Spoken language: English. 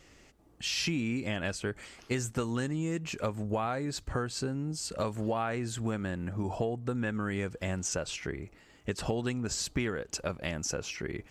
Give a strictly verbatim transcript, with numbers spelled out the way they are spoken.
She, Aunt Esther, is the lineage of wise persons, of wise women who hold the memory of ancestry. It's holding the spirit of ancestry.